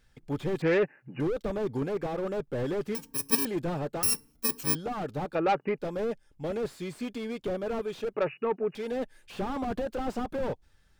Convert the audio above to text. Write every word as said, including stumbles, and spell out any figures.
પૂછે છે, જો તમે ગુનેગારોને પહેલેથી જ પકડી લીધા હતા, છેલ્લા અડધા કલાકથી તમે મને સીસીટીવી કેમેરા વિશે પ્રશ્નો પૂછીને શા માટે ત્રાસ આપ્યો?